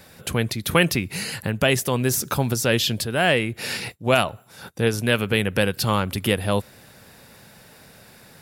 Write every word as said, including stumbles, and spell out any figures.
twenty twenty. And based on this conversation today, well, there's never been a better time to get healthy.